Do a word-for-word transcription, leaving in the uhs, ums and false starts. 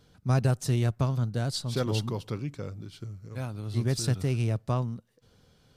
Maar dat uh, Japan van Duitsland... Zelfs won, Costa Rica. Dus, uh, ja. Ja, dat was die dat, wedstrijd uh, tegen Japan